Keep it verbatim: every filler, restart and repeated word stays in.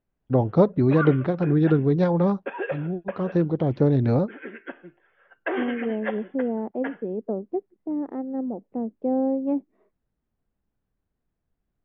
đoàn kết giữa gia đình, các thành viên gia đình với nhau đó. Anh muốn có thêm cái trò chơi này nữa. À, dạ, vậy thì à, em sẽ tổ chức cho anh à, một trò chơi nha.